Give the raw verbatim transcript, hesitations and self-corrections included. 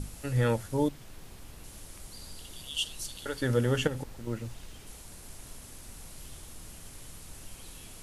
هي المفروض security evaluation conclusion.